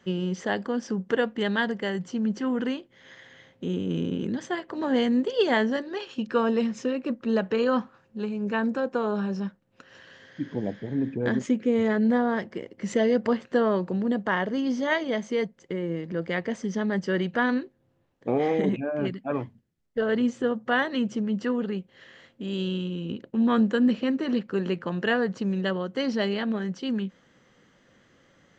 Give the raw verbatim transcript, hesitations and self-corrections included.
y sacó su propia marca de chimichurri y no sabes cómo vendía allá en México. Les, se ve que la pegó, les encantó a todos allá. Y con la carne que hago, Así que andaba, que, que se había puesto como una parrilla y hacía eh, lo que acá se llama choripán, oh, que ya, era claro. chorizo, pan y chimichurri. Y un montón de gente les, co- le compraba el chimi, la botella, digamos, de chimi.